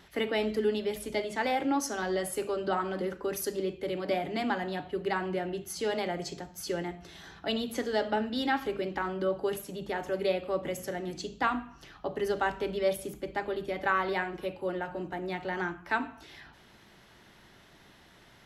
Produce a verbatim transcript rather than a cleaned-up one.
Frequento l'Università di Salerno, sono al secondo anno del corso di lettere moderne, ma la mia più grande ambizione è la recitazione. Ho iniziato da bambina frequentando corsi di teatro greco presso la mia città, ho preso parte a diversi spettacoli teatrali anche con la compagnia Clan H.